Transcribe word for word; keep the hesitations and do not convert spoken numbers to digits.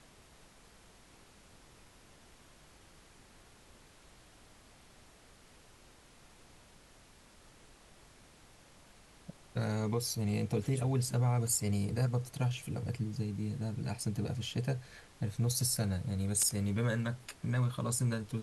آه بص، يعني انت قلت لي اول سبعة، بس يعني ده ما بتطرحش في الاوقات اللي زي دي، ده بالاحسن تبقى في الشتاء، يعني في نص السنة يعني. بس يعني بما انك ناوي خلاص ان انت